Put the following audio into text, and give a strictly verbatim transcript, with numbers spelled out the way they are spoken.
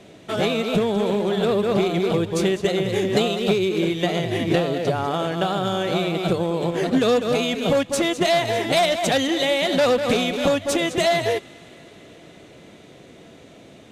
पुछदे नहीं लैंड जाना तो लोकी पुछदे ए चले लोकी पुछदे।